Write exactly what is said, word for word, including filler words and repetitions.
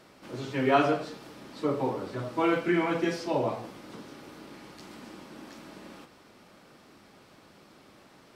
začne viazať svoj povraz. Akokoľvek príjmeme tie slova,